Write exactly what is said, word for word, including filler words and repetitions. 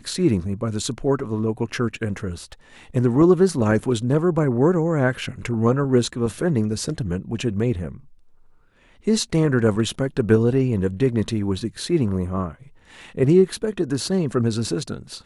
exceedingly by the support of the local church interest, and the rule of his life was never by word or action to run a risk of offending the sentiment which had made him. His standard of respectability and of dignity was exceedingly high, and he expected the same from his assistants.